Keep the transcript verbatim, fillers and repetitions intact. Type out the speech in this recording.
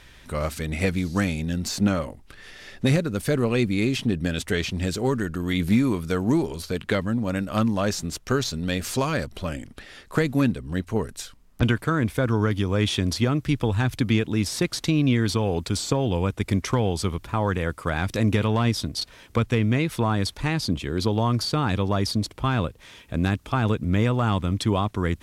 off in heavy rain and snow. The head of the Federal Aviation Administration has ordered a review of the rules that govern when an unlicensed person may fly a plane. Craig Wyndham reports. Under current federal regulations, young people have to be at least sixteen years old to solo at the controls of a powered aircraft and get a license. But they may fly as passengers alongside a licensed pilot, and that pilot may allow them to operate